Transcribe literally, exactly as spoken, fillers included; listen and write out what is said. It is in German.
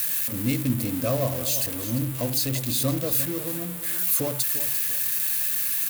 Neben den Dauerausstellungen hauptsächlich Sonderführungen, Vorträge